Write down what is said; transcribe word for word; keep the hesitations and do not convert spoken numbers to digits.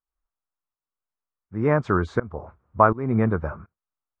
The answer is simple: by leaning into them.